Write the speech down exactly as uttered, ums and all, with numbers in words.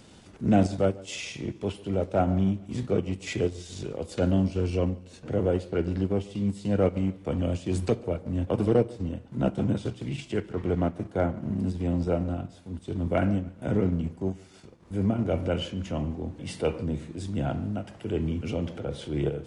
nazwać postulatami i zgodzić się z oceną, że rząd Prawa i Sprawiedliwości nic nie robi, ponieważ jest dokładnie odwrotnie. Natomiast oczywiście problematyka związana z funkcjonowaniem rolników wymaga w dalszym ciągu istotnych zmian, nad którymi rząd pracuje